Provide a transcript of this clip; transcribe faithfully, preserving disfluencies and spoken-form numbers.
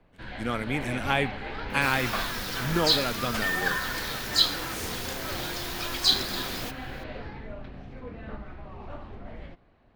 You know what I mean? And I, and I know that I've done that work.